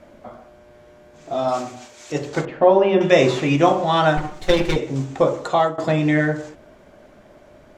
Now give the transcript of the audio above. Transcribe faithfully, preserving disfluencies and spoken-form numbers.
Um, it's petroleum based, so you don't want to take it and put carb cleaner